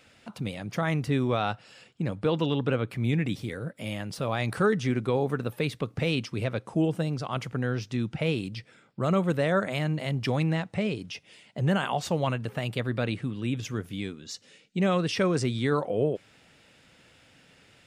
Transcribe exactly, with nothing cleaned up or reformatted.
to me. I'm trying to, uh, you know, build a little bit of a community here. And so I encourage you to go over to the Facebook page. We have a Cool Things Entrepreneurs Do page. Run over there and and join that page. And then I also wanted to thank everybody who leaves reviews. You know, the show is a year old.